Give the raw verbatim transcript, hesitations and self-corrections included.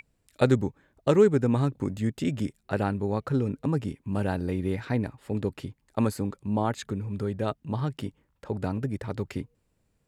ꯑꯗꯨꯕꯨ ꯑꯔꯣꯏꯕꯗ ꯃꯍꯥꯛꯄꯨ ꯗ꯭ꯌꯨꯇꯤꯒꯤ ꯑꯔꯥꯟꯕ ꯋꯥꯈꯜꯂꯣꯟ ꯑꯃꯒꯤ ꯃꯔꯥꯜ ꯂꯩꯔꯦ ꯍꯥꯏꯅ ꯐꯣꯡꯗꯣꯛꯈꯤ ꯑꯃꯁꯨꯡ ꯃꯥꯔꯆ ꯀꯨꯟꯍꯨꯝꯗꯣꯏꯗ ꯃꯍꯥꯛꯀꯤ ꯊꯧꯗꯥꯡꯗꯒꯤ ꯊꯥꯗꯣꯛꯈꯤ꯫